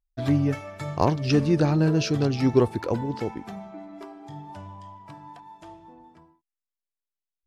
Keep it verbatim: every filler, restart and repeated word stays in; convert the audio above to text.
عرض جديد على ناشونال جيوغرافيك أبو ظبي.